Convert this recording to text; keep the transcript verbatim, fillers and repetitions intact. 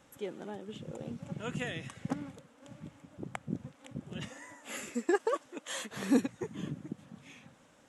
Let's get in the night of showing. Okay.